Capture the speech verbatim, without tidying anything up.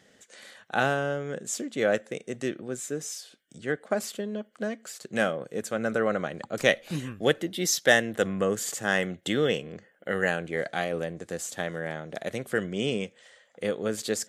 Um, Sergio, I think it did, was this your question up next? No, it's another one of mine. Okay. Mm-hmm. What did you spend the most time doing around your island this time around? I think for me, it was just